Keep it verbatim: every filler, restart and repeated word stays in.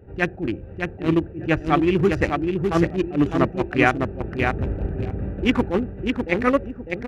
ত্যাগ কৰি তেওঁলোক এতিয়া চামিল হৈছে শান্তি আলোচনা প্ৰক্ৰিয়া প্ৰক্ৰিয়া এইসকল এইসকল একালত